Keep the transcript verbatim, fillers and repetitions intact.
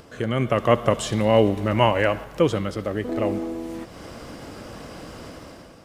ja nõnda katab sinu aume maa ja tõuseme seda kõike laulma.